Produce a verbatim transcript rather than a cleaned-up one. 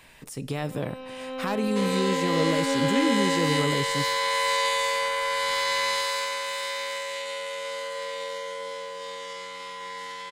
together? How do you use your relations? Do you use your relations?